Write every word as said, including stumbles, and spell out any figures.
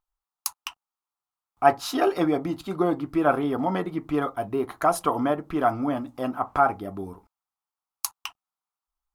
achiel ewi abich kigoyo gi piero ariyo momed gi piero adek kasto omed piero ang'wen en apar gi aboro.